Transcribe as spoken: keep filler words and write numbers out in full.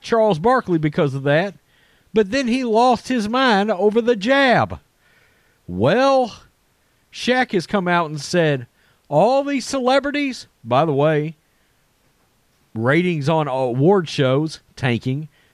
Charles Barkley because of that, but then he lost his mind over the jab. Well, Shaq has come out and said, all these celebrities, by the way, ratings on award shows tanking,